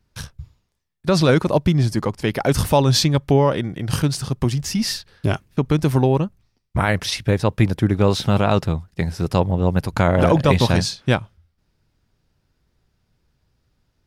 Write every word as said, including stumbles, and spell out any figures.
Dat is leuk, want Alpine is natuurlijk ook twee keer uitgevallen in Singapore in, in gunstige posities. Ja. Veel punten verloren. Maar in principe heeft Alpine natuurlijk wel een snellere auto. Ik denk dat we dat allemaal wel met elkaar ja, ook dat eens nog zijn. Is, ja.